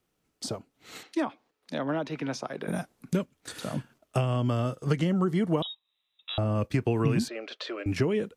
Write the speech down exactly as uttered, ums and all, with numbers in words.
So, yeah. Yeah, we're not taking a side in it. Nope. So, um, uh, the game reviewed well. Uh, people really mm-hmm. seemed to enjoy it.